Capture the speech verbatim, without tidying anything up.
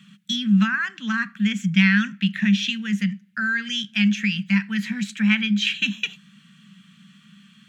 Yvonne locked this down because she was an early entry. That was her strategy.